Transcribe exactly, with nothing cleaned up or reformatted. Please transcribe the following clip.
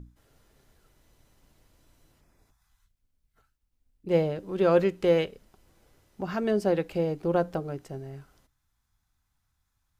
네, 우리 어릴 때 뭐 하면서 이렇게 놀았던 거 있잖아요.